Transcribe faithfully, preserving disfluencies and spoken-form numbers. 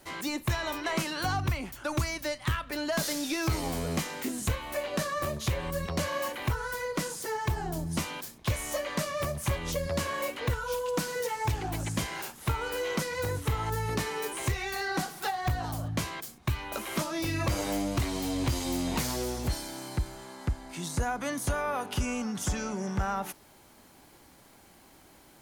Do you tell them that you love me the way that I've been loving you? Cause every night you and I find ourselves kissing and touching like no one else. Falling and falling until I fell for you. Cause I've been talking to my